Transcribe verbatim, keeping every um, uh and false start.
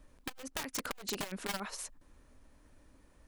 But it's back to college again for us.